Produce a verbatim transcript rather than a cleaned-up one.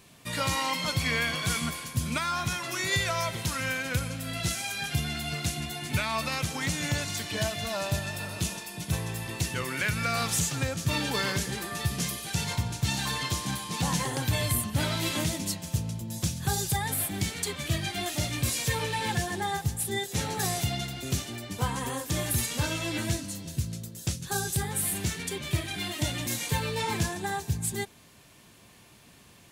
Come again, now that we are friends, now that we're together, don't let love slip away. While this moment holds us together, don't let our love slip away. While this moment holds us together, don't let our love slip away.